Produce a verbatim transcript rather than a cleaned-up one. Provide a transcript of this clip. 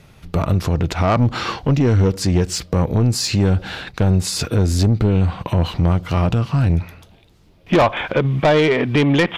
beantwortet haben. Und ihr hört sie jetzt bei uns hier ganz äh, simpel auch mal gerade rein. Ja, bei dem letzten